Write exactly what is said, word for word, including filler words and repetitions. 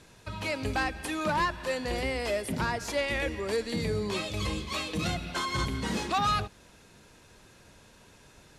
Getting back to happiness I shared with you. Oh,